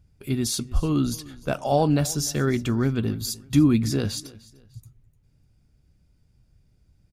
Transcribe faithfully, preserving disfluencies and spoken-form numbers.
It is supposed that all necessary derivatives do exist.